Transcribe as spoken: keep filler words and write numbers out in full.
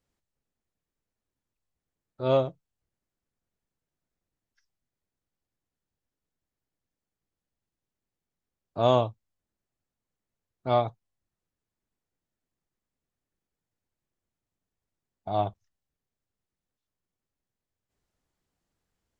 اه. اه. اه. اه.